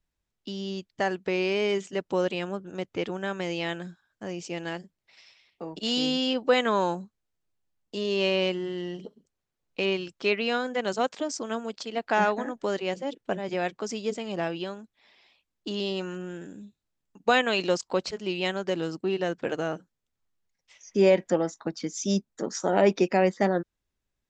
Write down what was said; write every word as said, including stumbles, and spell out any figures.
y tal vez le podríamos meter una mediana adicional. Ok. Y bueno, y el, el carry-on de nosotros, una mochila cada Ajá. uno podría ser para llevar cosillas en el avión. Y mm, bueno, y los coches livianos de los Huilas, ¿verdad? Cierto, los cochecitos. Ay, qué cabeza.